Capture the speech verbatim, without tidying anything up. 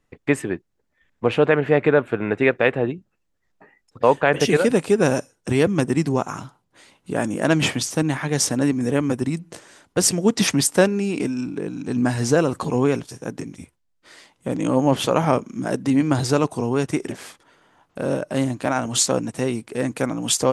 كسبت. برشلونه تعمل فيها كده في النتيجه بتاعتها دي؟ تتوقع انت ماشي كده؟ كده كده ريال مدريد واقعة. يعني انا مش مستني حاجة السنة دي من ريال مدريد، بس ما كنتش مستني ال- ال- المهزلة الكروية اللي بتتقدم دي. يعني هما بصراحة مقدمين مهزلة كروية تقرف. آه، ايا كان على مستوى النتائج، ايا كان على مستوى